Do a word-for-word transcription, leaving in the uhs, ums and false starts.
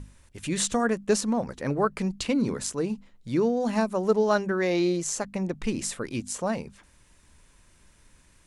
If you start at this moment and work continuously, you'll have a little under a second apiece for each slave.